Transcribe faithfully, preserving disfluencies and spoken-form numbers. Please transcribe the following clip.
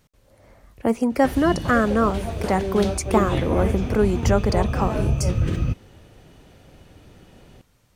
Roedd hi'n gyfnod anodd gyda'r gwynt garw oedd yn brwydro gyda'r coed.